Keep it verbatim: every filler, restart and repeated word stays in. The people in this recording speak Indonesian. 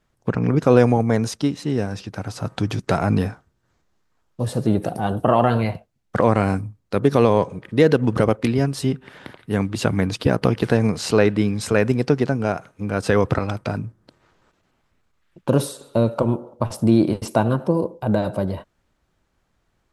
Kurang lebih kalau yang mau main ski sih ya sekitar satu jutaan ya Oh, satu jutaan per orang ya? per orang. Tapi kalau dia ada beberapa pilihan sih yang bisa main ski atau kita yang sliding. Sliding itu kita nggak nggak sewa peralatan. Terus eh, ke- pas di istana tuh ada apa aja?